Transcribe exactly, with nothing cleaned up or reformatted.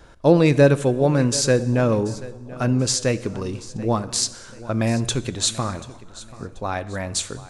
Only that if a woman said no unmistakably once, a man took it as final, replied Ransford.